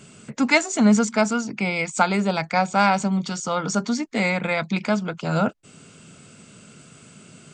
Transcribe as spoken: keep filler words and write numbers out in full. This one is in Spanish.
¿Tú qué haces en esos casos que sales de la casa, hace mucho sol? O sea, ¿tú sí te reaplicas bloqueador?